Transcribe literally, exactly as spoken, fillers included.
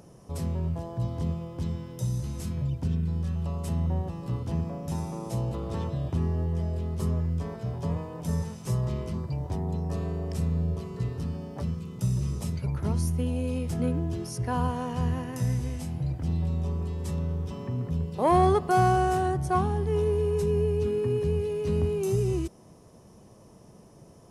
Across the evening sky, all the birds are leaving.